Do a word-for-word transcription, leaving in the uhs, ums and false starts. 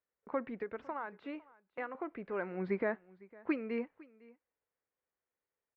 colpito i personaggi e hanno colpito le musiche. Quindi